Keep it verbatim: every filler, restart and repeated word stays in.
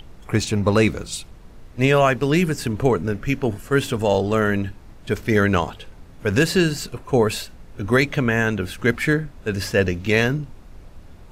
Christian believers. Neil, I believe it's important that people first of all learn to fear not. For this is, of course, the great command of Scripture that is said again